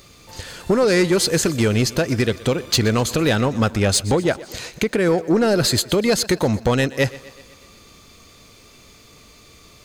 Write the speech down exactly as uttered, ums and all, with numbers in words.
Uno de ellos es el guionista y director chileno-australiano Matías Boya, que creó una de las historias que componen